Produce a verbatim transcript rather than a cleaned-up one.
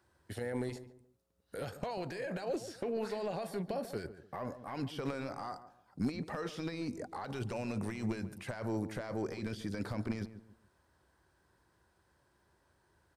You feel me? Oh damn, that was who was all the huffing puffing. I'm I'm chilling. I, me personally, I just don't agree with travel travel agencies and companies